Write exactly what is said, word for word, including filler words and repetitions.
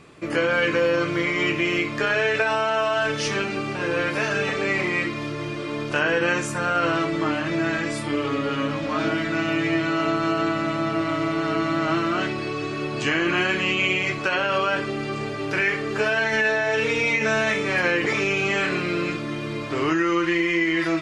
കടമിടി കടാക്ഷം തടലേ തരസ മനസുമണയാ ജനനീ തവ തൃക്കഴലിനയടിയൻ തൊഴുതിടും